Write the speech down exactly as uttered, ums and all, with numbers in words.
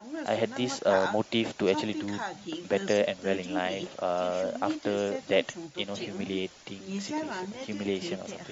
I had this uh, motive to actually do better and well in life uh, after that, you know, humiliating situation, humiliation or something.